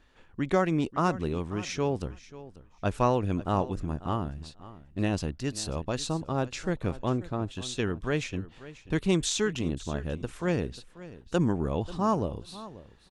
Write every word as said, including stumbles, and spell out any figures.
regarding me oddly over his shoulder. I followed him out with my eyes, and as I did so, by some odd trick of unconscious cerebration, there came surging into my head the phrase, "The Moreau Hollows."